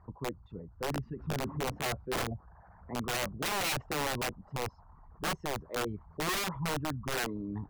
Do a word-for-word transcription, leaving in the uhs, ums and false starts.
real quick to a thirty-six hundred P S I fill and grab one last thing I'd like to test. This is a four hundred grain